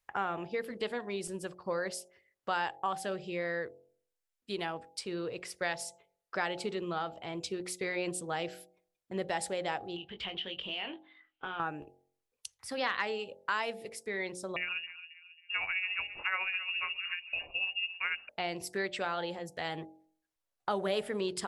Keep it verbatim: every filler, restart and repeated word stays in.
um, here for different reasons, of course, but also here, you know, to express gratitude and love and to experience life in the best way that we potentially can. Um, so yeah, I, I've experienced a lot. And spirituality has been a way for me to